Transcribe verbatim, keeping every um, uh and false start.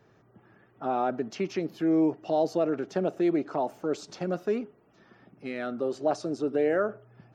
Uh, I've been teaching through Paul's letter to Timothy we call First Timothy, and those lessons are there.